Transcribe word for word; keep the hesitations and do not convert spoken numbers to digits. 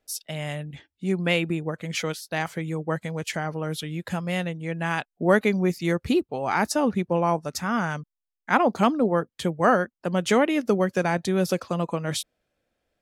and you may be working short staff, or you're working with travelers, or you come in and you're not working with your people. I tell people all the time, I don't come to work to work. The majority of the work that I do as a clinical nurse